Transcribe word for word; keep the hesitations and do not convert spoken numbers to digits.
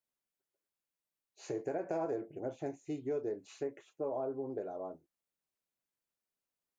Se trata del primer sencillo del sexto álbum de la banda.